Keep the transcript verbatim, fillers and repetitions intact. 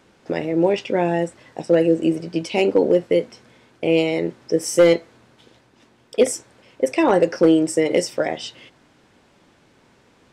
my hair moisturized. I feel like it was easy to detangle with it, and the scent, it's it's kind of like a clean scent. It's fresh.